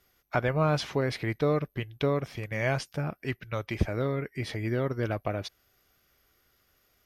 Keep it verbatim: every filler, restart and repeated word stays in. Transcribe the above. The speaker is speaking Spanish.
Además fue escritor, pintor, cineasta, hipnotizador y seguidor de la parapsicología.